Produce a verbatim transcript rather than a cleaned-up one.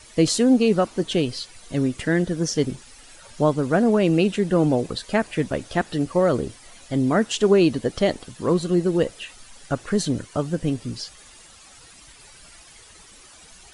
They soon gave up the chase and returned to the city, while the runaway major domo was captured by Captain Coralie and marched away to the tent of Rosalie the Witch, a prisoner of the Pinkies.